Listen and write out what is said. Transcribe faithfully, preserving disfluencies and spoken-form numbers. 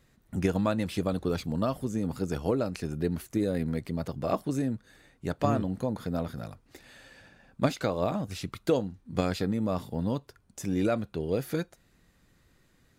גרמניה עם שבע נקודה שמונה אחוזים, אחרי זה הולנד שזה די מפתיע עם כמעט ארבעה אחוזים, יפן, הונג קונג, וכן הלאה, וכן הלאה. מה שקרה זה שפתאום בשנים האחרונות צלילה מטורפת